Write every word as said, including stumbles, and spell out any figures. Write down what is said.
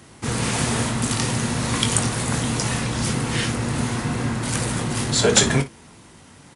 So to